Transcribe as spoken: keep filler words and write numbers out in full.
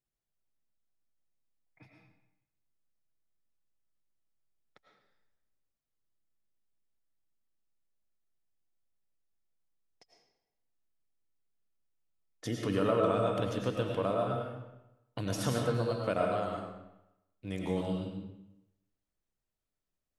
Sí, pues yo la verdad, a principio de temporada, honestamente no me esperaba ningún,